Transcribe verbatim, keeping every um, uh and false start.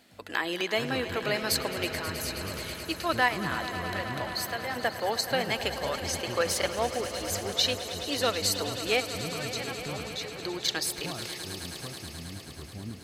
Na ili da imaju problema s komunikacijom. I to daje nadu. Pretpostavljam da postoje neke koristi koje se mogu izvući iz ove studije koje će nam pomoći u budućnosti.